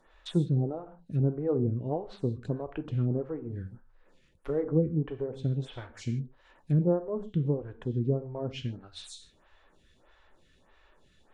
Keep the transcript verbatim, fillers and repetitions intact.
Susanna and Amelia also come up to town every year, very greatly to their satisfaction, and are most devoted to the young Marchioness.